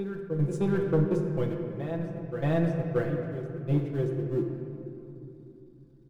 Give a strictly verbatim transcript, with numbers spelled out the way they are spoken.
From this, from this point of view, man is the brain, man is the brain, nature is the, nature is the root.